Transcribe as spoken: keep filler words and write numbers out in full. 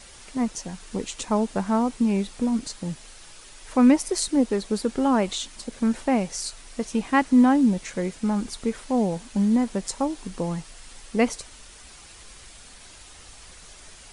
letter which told the hard news bluntly, for Mister Smithers was obliged to confess that he had known the truth months before and never told the boy, lest